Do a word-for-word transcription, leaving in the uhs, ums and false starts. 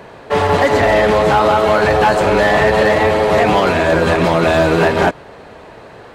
Echemos abajo la estación de tren, demoler, demoler la estación.